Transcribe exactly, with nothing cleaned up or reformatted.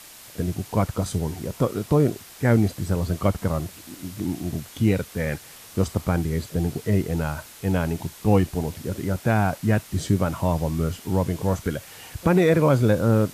niin kuin katkaisuun. Ja to, toi käynnisti sellaisen katkeran niin kuin kierteen, josta bändi ei sitten niin kuin, ei enää, enää niin kuin toipunut. Ja, ja tämä jätti syvän haavan myös Robin Crosbylle. Bändin erilaisille äh,